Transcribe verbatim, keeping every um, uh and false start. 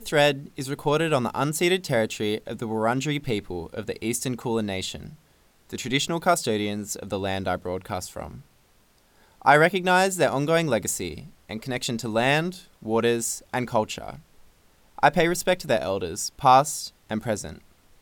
Thread is recorded on the unceded territory of the Wurundjeri people of the Eastern Kulin Nation, the traditional custodians of the land I broadcast from. I recognise their ongoing legacy and connection to land, waters, and culture. I pay respect to their elders, past and present.